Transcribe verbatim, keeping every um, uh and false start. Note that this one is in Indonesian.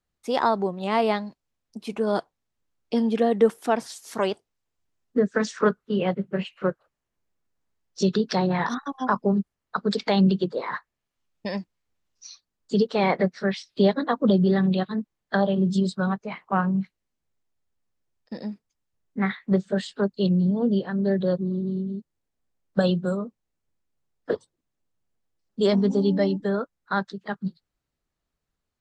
si albumnya yang judul yang judul The First Fruit. The First Fruit, iya The First Fruit. Jadi kayak oh. aku aku ceritain dikit ya. Mm-mm. Jadi kayak The First, dia kan aku udah bilang dia kan uh, religius banget ya orangnya. Mm-mm. Nah, The First Fruit ini diambil dari Bible. Diambil oh. dari Bible, Alkitab.